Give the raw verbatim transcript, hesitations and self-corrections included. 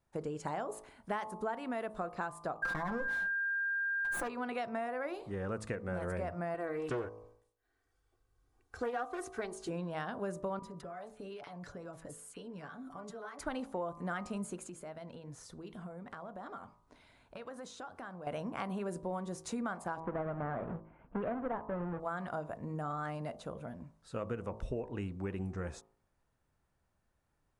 for details. That's bloody murder podcast dot com. So you want to get murdery? Yeah, let's get murdery. Let's get murdery. Do it. Cleophas Prince Junior was born to Dorothy and Cleophas Senior on July twenty-fourth, nineteen sixty-seven in Sweet Home, Alabama. It was a shotgun wedding and he was born just two months after they were married. He ended up being one of nine children. So a bit of a portly wedding dress.